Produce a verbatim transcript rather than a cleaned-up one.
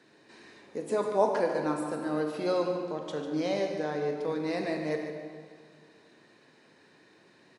Je ceo pokret da nastane ovaj film, počeo od nje, da je to njena energija.